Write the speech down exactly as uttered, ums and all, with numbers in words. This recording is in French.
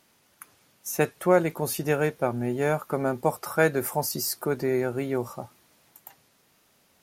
Cette toile est considérée par Meyer comme un portrait de Francisco de Rioja.